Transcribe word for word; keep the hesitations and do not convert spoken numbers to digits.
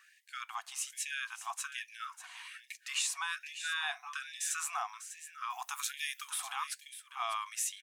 dva tisíce dvacet jedna, když jsme ten seznam otevřeli tou súdánskou misí,